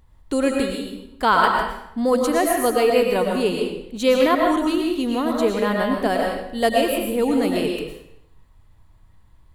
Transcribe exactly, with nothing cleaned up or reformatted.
तुरटी, काथ, मोचरस वगैरे द्रव्ये जेवणापूर्वी किंवा जेवणानंतर लगेच घेऊ नयेत.